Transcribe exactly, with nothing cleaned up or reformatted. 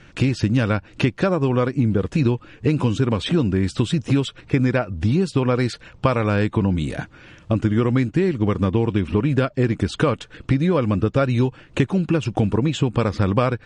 que señala que cada dólar invertido en conservación de estos sitios genera diez dólares para la economía. Anteriormente, el gobernador de Florida, Eric Scott, pidió al mandatario que cumpla su compromiso para salvar